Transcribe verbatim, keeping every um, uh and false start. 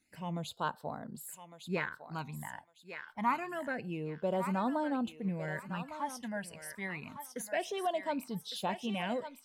commerce platforms. Commerce yeah, platforms. Loving that. Yeah. And I don't know about you, yeah. but as an online entrepreneur, you, my customers' experience, experience, especially when it comes to checking out